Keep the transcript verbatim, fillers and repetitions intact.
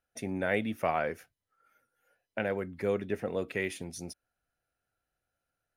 nineteen ninety-five, and I would go to different locations and